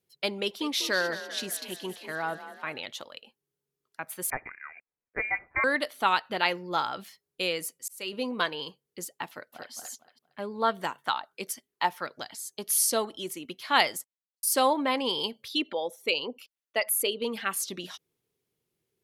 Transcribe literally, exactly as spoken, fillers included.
and making sure she's taken care of financially. That's the second. The third thought that I love is saving money is effortless. I love that thought. It's effortless. It's so easy because so many people think that saving has to be hard.